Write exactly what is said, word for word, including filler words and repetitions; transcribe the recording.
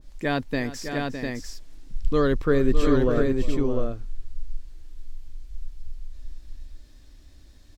God thanks. God, God thanks. thanks. Lord, I pray that you'll, uh, that you'll, uh,